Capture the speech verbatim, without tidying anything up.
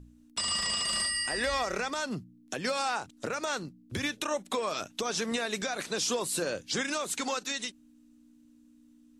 Алло, Роман! Алло, Роман, бери трубку! Тоже мне олигарх нашелся. Жириновскому ответить.